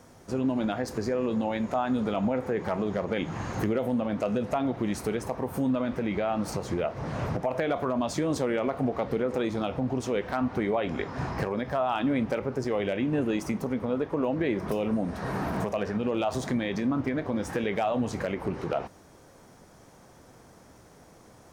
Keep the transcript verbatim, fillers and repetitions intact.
Hacer un homenaje especial a los noventa años de la muerte de Carlos Gardel, figura fundamental del tango cuya historia está profundamente ligada a nuestra ciudad. Como parte de la programación se abrirá la convocatoria al tradicional concurso de canto y baile, que reúne cada año a intérpretes y bailarines de distintos rincones de Colombia y de todo el mundo, fortaleciendo los lazos que Medellín mantiene con este legado musical y cultural.